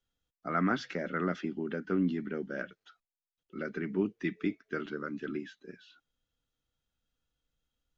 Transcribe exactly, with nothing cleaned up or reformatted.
A la mà esquerra la figura té un llibre obert, l'atribut típic dels evangelistes.